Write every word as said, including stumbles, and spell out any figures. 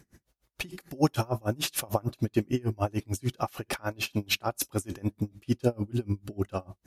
Pik Botha war nicht verwandt mit dem ehemaligen südafrikanischen Staatspräsidenten Pieter Willem Botha.